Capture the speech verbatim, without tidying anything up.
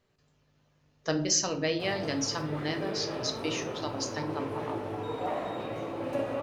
També se'l veia llançant monedes als peixos de l'estany del palau.